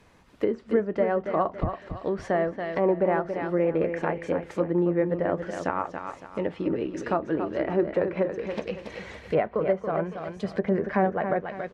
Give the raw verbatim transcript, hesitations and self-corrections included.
this Riverdale top. Also, anybody else really excited for the new Riverdale to start in a few weeks? Can't believe it. Hope Jughead's okay. But yeah, I've got this on just because it's kind of like my